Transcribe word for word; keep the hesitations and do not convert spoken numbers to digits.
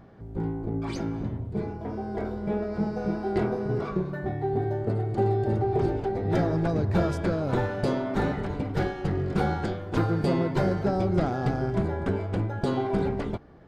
Yellow Mother Costa, dripping from a dead dog's eye.